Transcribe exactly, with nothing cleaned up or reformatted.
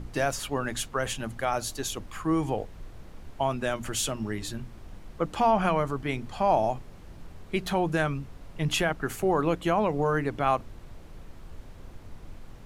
deaths were an expression of God's disapproval on them for some reason. But Paul, however, being Paul, he told them in chapter four, look, y'all are worried about